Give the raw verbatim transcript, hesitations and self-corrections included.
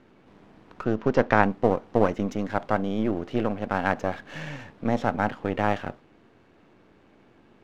คือผู้จัดการป่วยป่วยจริงๆครับตอนนี้อยู่ที่โรงพยาบาลอาจจะไม่สามารถคุยได้ครับ